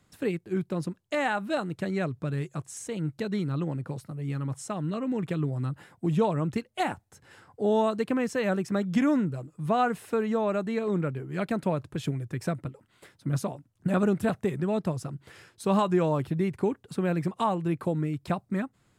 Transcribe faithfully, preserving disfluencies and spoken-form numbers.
fritt, utan som även kan hjälpa dig att sänka dina lånekostnader genom att samla de olika lånen och göra dem till ett. Och det kan man ju säga liksom är grunden. Varför göra det, undrar du? Jag kan ta ett personligt exempel då. Som jag sa, när jag var runt trettio, det var ett tag sedan, så hade jag kreditkort som jag liksom aldrig kom i kapp med.